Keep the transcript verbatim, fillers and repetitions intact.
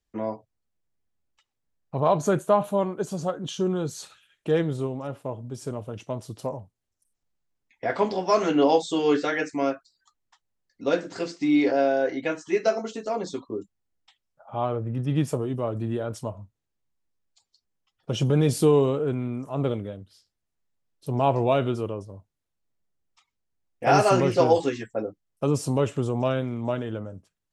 Genau. Aber abseits davon ist das halt ein schönes Game, so um einfach ein bisschen auf entspannt zu zocken. Ja, kommt drauf an, wenn du auch so, ich sage jetzt mal, Leute triffst, die äh, ihr ganzes Leben darin besteht, ist auch nicht so cool. Ja, die, die gibt es aber überall, die die ernst machen. Zum Beispiel bin ich so in anderen Games. So Marvel Rivals oder so. Ja, Das ist da zum gibt es auch, Beispiel, auch solche Fälle. das ist zum Beispiel so mein, mein Element.